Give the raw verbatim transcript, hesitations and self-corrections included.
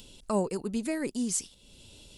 Oh, it would be very easy.